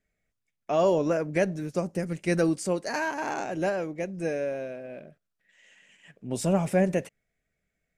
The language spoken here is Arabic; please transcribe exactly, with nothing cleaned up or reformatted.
اه والله بجد بتقعد تعمل كده وتصوت اه لا بجد آه، مصارعة فعلا انت.